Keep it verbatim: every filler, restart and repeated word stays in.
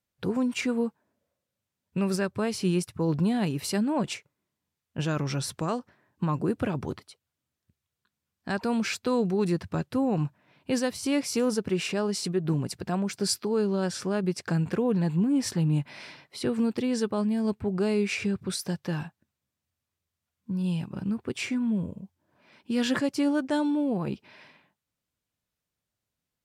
То ничего. Но в запасе есть полдня и вся ночь. Жар уже спал, могу и поработать. О том, что будет потом, изо всех сил запрещала себе думать, потому что стоило ослабить контроль над мыслями, все внутри заполняла пугающая пустота. Небо, ну почему? Я же хотела домой.